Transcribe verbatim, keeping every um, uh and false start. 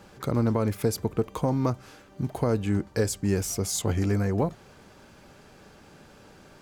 Kanuni ambayo ni facebook dot com mkwaju S B S Swahili, na iwapo